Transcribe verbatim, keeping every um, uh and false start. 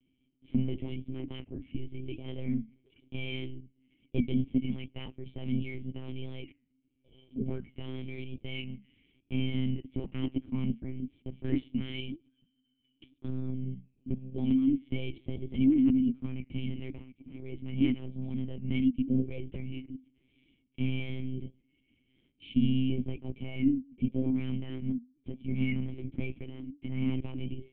and the joints in my back were fusing together, and it'd been sitting like that for seven years without any, like, work done or anything. And so at the conference, the first night, um, the woman on stage said, does anyone have any chronic pain in their back? And I raised my hand. I was one of the many people who raised their hands. And she is like, okay, people around them, put your hand on them and pray for them. And I had about maybe